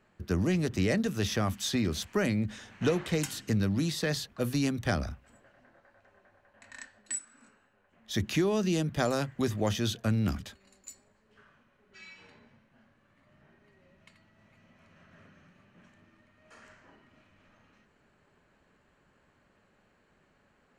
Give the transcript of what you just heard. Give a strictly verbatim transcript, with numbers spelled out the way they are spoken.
The ring at the end of the shaft seal spring locates in the recess of the impeller. Secure the impeller with washers and nut.